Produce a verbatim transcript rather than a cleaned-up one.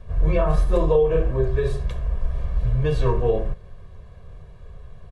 we are still loaded with this miserable